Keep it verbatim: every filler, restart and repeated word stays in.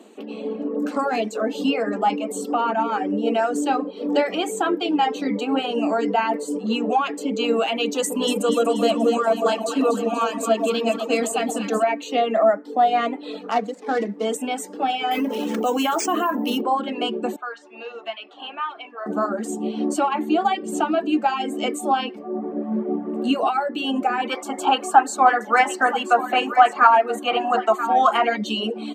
current or here, like it's spot on, you know? So there is something that you're doing or that you want to do, and it just needs a little bit more of like two of wands, like getting a clear sense of direction or a plan. I just heard a business plan, but we also have be bold and make the first move, and it came out in reverse. So I feel like some of you guys, it's like you are being guided to take some sort of risk or leap of faith, like how I was getting with the Fool energy.